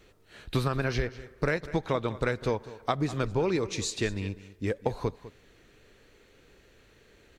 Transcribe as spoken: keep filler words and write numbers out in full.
To znamená, že predpokladom preto, aby sme boli očistení, je ochota.